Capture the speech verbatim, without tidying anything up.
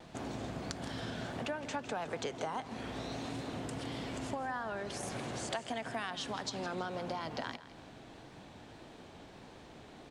A drunk truck driver did that. Four hours, stuck in a crash watching our mom and dad die.